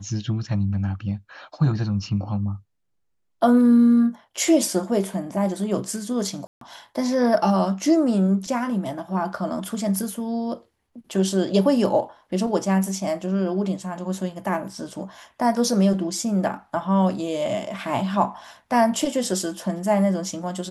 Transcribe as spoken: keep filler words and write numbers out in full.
蜘蛛在你们那边，会有这种情况吗？嗯，确实会存在，就是有蜘蛛的情况。但是呃，居民家里面的话，可能出现蜘蛛，就是也会有。比如说我家之前就是屋顶上就会出现一个大的蜘蛛，但都是没有毒性的，然后也还好。但确确实实存在那种情况，就是。